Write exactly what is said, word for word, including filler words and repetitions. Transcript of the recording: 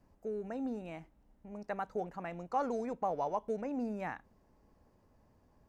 กูไม่มีไงมึงจะมาทวงทำไมมึงก็รู้อยู่เปล่าวะว่ากูไม่มีอ่ะ